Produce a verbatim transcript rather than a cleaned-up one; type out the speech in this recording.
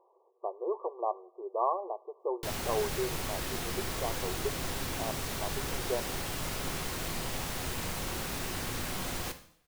Và nếu không lầm thì đó là cái show nhạc đầu tiên mà Jimmy Đức ra tổ chức à, là Đức Nhân Gen.